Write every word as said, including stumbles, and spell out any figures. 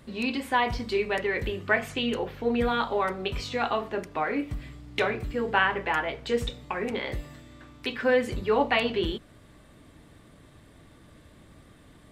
you decide to do, whether it be breastfeed or formula or a mixture of the both, don't feel bad about it, just own it. Because your baby